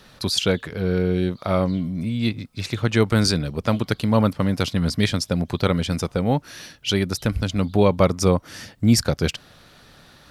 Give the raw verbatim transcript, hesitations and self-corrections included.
Tustrzek, a jeśli chodzi o benzynę, bo tam był taki moment, pamiętasz, nie wiem, z miesiąc temu, półtora miesiąca temu, że jej dostępność no, była bardzo niska, to jeszcze